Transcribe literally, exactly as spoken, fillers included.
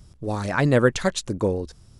Why, I never touched the gold.